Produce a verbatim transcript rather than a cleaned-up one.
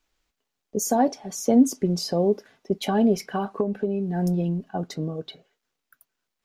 The site has since been sold to Chinese car company Nanjing Automotive.